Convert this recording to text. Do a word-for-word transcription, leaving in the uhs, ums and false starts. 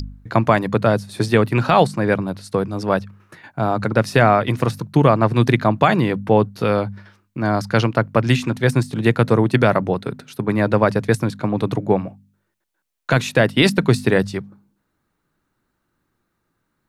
компании пытаются все сделать in-house, наверное, это стоит назвать, когда вся инфраструктура, она внутри компании под, скажем так, под личной ответственностью людей, которые у тебя работают, чтобы не отдавать ответственность кому-то другому. Как считаете, есть такой стереотип?